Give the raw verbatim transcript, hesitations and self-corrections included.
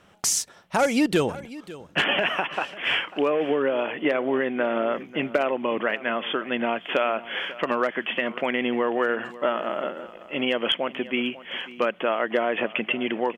How are you doing? How are you doing? Well, we're uh, yeah, we're in uh, in battle mode right now. Certainly not uh, from a record standpoint anywhere where uh, any of us want to be, but uh, our guys have continued to work